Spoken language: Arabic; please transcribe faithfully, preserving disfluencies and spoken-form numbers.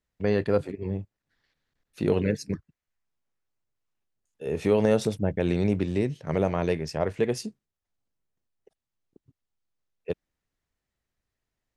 مية كده في أغنية في أغنية اسمها في أغنية أصلا اسمها كلميني بالليل، عاملها مع ليجاسي. عارف ليجاسي؟